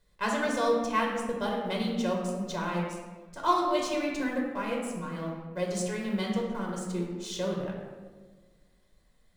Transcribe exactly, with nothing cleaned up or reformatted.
As a result, Tad was the butt of many jokes and jibes, to all of which he returned a quiet smile, registering a mental promise to show them.